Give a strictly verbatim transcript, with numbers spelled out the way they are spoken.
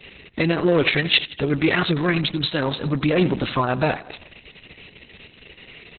In that lower trench, they would be out of range themselves and would be able to fire back.